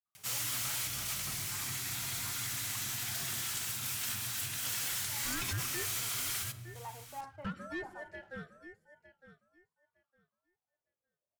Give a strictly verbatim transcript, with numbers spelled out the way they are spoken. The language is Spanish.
Que la gente hace